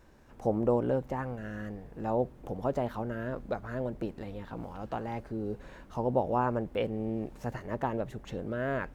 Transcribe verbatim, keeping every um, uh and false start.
ผมโดนเลิกจ้างงานแล้วผมเข้าใจเขานะแบบห้างมันปิดอะไรเงี้ยครับหมอแล้วตอนแรกคือเขาก็บอกว่ามันเป็นสถานการณ์แบบฉุกเฉินมาก